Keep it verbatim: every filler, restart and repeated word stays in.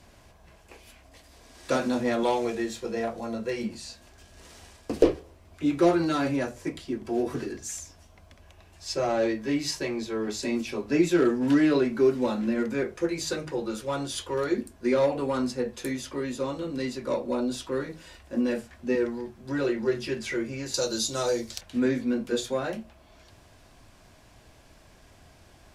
Don't know how long it is without one of these. You've got to know how thick your board is. So these things are essential. These are a really good one. They're very, pretty simple. There's one screw. The older ones had two screws on them. These have got one screw, and they're, they're really rigid through here, so there's no movement this way.